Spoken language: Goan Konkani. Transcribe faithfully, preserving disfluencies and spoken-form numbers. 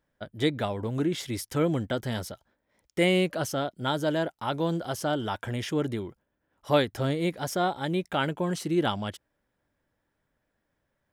जें गांवडोंगरी श्रीस्थळ म्हणटा थंय आसा. तें एक आसा नाजाल्यार आगोंद आसा लाखणेश्वर देवूळ. हय थंय एक आसा आनी काणकोण श्री रामा